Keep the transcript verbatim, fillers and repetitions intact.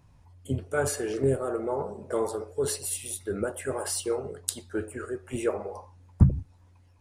Il passe généralement dans un processus de maturation qui peut durer plusieurs mois.